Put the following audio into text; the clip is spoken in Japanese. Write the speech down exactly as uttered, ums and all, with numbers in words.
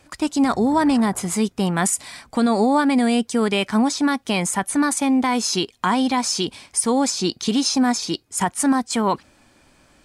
的な大雨が続いています。この大雨の影響で鹿児島県薩摩川内市、姶良市、曽於市、霧島市、さつま町、